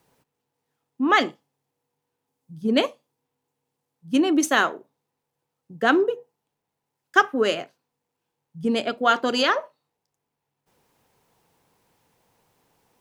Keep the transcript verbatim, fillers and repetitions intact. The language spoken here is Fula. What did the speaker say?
Mali, Gine, Gine Bisawu, Gambi, Kapwer, Gine Equatorial.